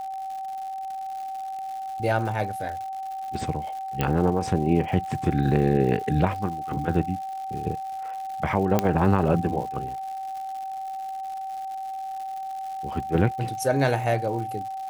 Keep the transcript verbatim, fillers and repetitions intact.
دي اهم حاجه فعلا. بصراحه يعني انا مثلا ايه حته ال- اللحمه المجمده دي، آه، بحاول ابعد عنها على قد ما اقدر يعني، واخد كنت بالك. بتسالني على حاجه اقول كده.